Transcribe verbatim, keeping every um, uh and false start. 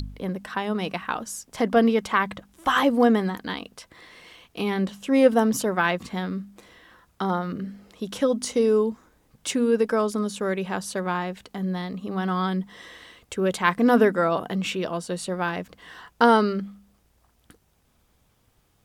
in the Chi Omega house. Ted Bundy attacked five women that night, and three of them survived him. Um, he killed two. Two of the girls in the sorority house survived, and then he went on to attack another girl, and she also survived. Um,